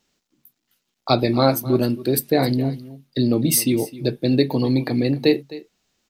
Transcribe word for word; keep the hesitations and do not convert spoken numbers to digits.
Además durante este año, el novicio depende económicamente